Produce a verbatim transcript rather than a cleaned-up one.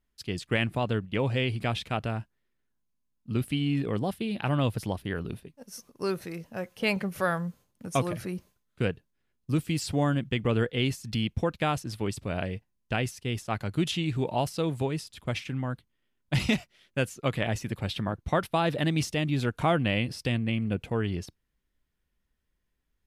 his grandfather, Ryohei Higashikata. Luffy or Luffy? I don't know if it's Luffy or Luffy. It's Luffy. I can't confirm. It's okay. Luffy. Good. Luffy's sworn big brother Ace D. Portgas is voiced by Daisuke Sakaguchi, who also voiced question mark. That's okay. I see the question mark. Part five enemy stand user Carne, stand name Notorious.